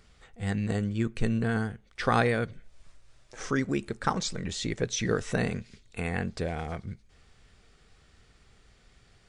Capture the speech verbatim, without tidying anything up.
And then you can uh, try a free week of counseling to see if it's your thing. And um,